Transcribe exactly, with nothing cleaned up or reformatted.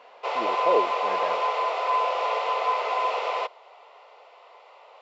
You were cold, no doubt.